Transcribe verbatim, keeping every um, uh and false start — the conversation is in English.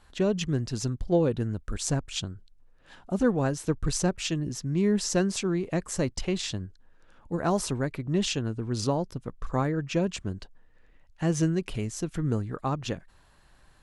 Judgment is employed in the perception. Otherwise, the perception is mere sensory excitation, or else a recognition of the result of a prior judgment, as in the case of familiar objects.